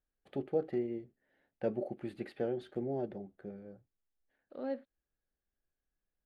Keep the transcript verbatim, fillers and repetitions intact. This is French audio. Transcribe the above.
Surtout toi, tu as beaucoup plus d'expérience que moi, donc euh, Ouais,